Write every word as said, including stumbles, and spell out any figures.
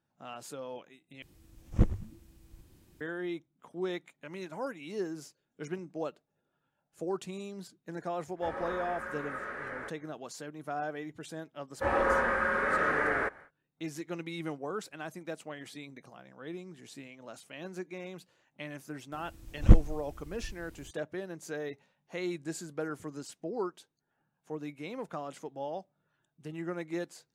Uh, so, you know, very quick. I mean, it already is. There's been, what, four teams in the college football playoff that have, you know, taken up, what, seventy-five, eighty percent of the spots. So is it going to be even worse? And I think that's why you're seeing declining ratings. You're seeing less fans at games. And if there's not an overall commissioner to step in and say, hey, this is better for the sport, for the game of college football, then you're going to get